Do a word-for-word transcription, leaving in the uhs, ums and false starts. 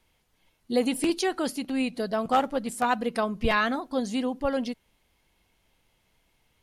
L'edificio è costituito da un corpo di fabbrica a un piano con sviluppo longitudinale.